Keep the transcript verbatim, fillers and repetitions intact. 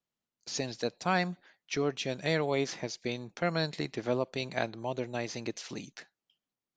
Since that time, Georgian Airways has been permanently developing and modernizing its fleet.